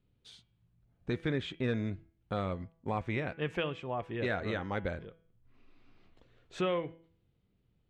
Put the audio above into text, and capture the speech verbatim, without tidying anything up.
They finish in um, Lafayette. They finish in Lafayette. Yeah, right. yeah, my bad. Yeah. So